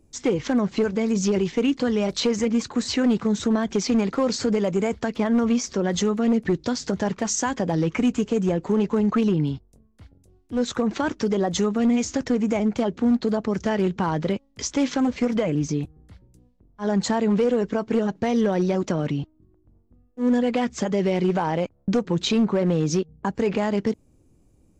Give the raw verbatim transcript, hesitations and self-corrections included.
Stefano Fiordelisi ha riferito alle accese discussioni consumatesi nel corso della diretta che hanno visto la giovane piuttosto tartassata dalle critiche di alcuni coinquilini. Lo sconforto della giovane è stato evidente al punto da portare il padre, Stefano Fiordelisi, a lanciare un vero e proprio appello agli autori. Una ragazza deve arrivare, dopo cinque mesi, a pregare per